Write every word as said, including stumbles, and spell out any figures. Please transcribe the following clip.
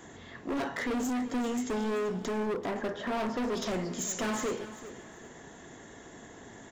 What crazy things did you do as a child so we can discuss it?